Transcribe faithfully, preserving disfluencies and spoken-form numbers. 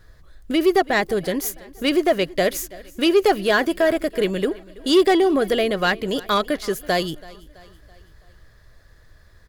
వివిధ పాథోజన్స్, వివిధ వెక్టర్స్, వివిధ వ్యాధికారక క్రిములు, ఈగలు మొదలైన వాటిని ఆకర్షిస్తాయి.